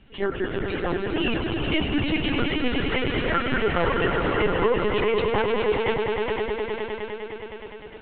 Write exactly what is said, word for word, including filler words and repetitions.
characters that are done to me, in particular, character development in both